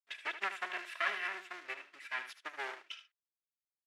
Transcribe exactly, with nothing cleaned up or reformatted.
Ich wurde von den Freiherren von Lindenfels belohnt.